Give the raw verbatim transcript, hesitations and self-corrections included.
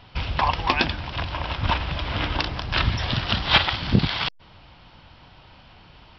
Top line.